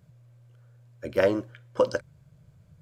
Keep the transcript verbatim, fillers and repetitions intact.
Again, put the